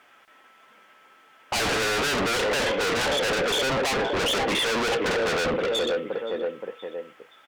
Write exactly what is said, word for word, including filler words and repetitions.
Alrededor de esta escena se representan los episodios precedentes.